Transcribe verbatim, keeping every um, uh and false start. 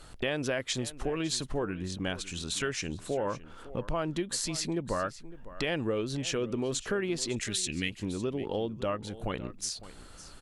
Dan's actions poorly supported his master's assertion, for, upon Duke's ceasing to bark, Dan rose and showed the most courteous interest in making the little old dog's acquaintance.